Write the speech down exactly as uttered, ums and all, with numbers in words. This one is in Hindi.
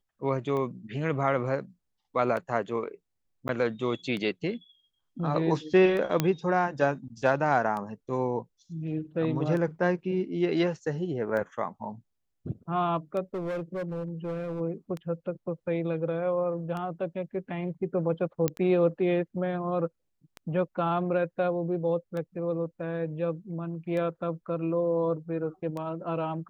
वह जो भीड़ भाड़ भर वाला था, जो मतलब जो चीजें थी, अ, जी जी उससे अभी थोड़ा जा, ज्यादा आराम है। तो जी, सही मुझे बात है। लगता है कि ये यह सही है वर्क फ्रॉम होम। हाँ, आपका तो वर्क फ्रॉम होम जो है वो कुछ हद तक तो सही लग रहा है, और जहाँ तक है कि टाइम की तो बचत होती ही होती है इसमें, और जो काम रहता है वो भी बहुत फ्लेक्सिबल होता है, जब मन किया तब कर लो और फिर उसके बाद आराम